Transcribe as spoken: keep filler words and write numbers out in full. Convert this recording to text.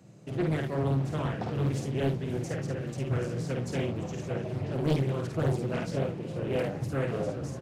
He's been there for a long time, but obviously the opening of Tech Seven in two thousand seventeen was just a, a really nice close to that circle, so yeah, it's very nice.